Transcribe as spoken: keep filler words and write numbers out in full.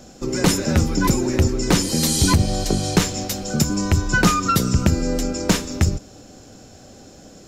The best to ever do it.